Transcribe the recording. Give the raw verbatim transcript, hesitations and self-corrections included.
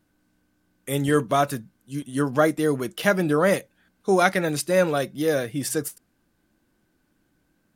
and you're about to you, you're right there with Kevin Durant, who I can understand. Like, yeah, he's six.